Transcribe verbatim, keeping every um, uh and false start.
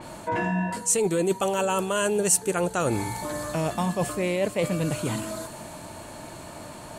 Sing duweni pengalaman wis pirang tahun? Uh, ongeveer vijfentwintig jaar.